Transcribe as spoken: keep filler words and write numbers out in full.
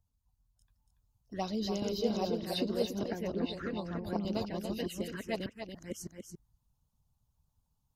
La rivière vire à l'ouest sud-ouest à gauche dans un premier lac artificiel.